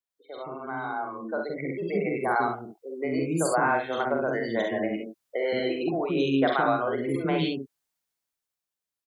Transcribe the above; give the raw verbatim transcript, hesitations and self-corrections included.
Dicevano una cosa incredibile che si chiama Denis Sauvage, una cosa del genere, eh, in cui chiamavano degli fumetti